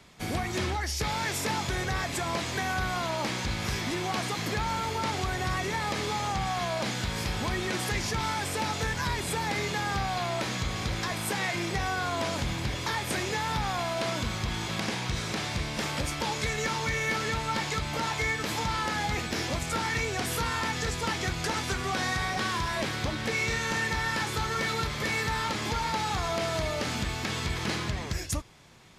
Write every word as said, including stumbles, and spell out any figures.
When you are sure something I don't know, you are so pure when I am low. When you say sure something I say no, I say no, I say no. A smoke in your ear, you're like a dragonfly. I'm starting your side just like a constant red eye. I'm being an ass, I really be that proud. So